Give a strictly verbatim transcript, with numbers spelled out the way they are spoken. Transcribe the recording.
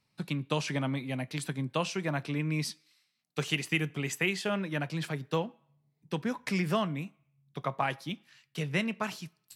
το κινητό σου για να, για να κλείσεις το κινητό σου, για να κλείνεις το χειριστήριο του PlayStation, για να κλείνεις φαγητό, το οποίο κλειδώνει το καπάκι και δεν υπάρχει